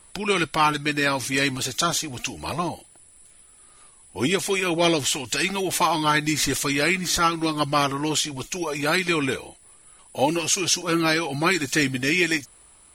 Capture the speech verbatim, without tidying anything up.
pule o le pale mene au fiai ma se tasi wa tu malo. O ia fo ia wala so ta inga wa fao ngai ni se fai ai ni sang nga malolosi wa tu ai ai leo leo. Ono su su ngai o mai le te mine ia le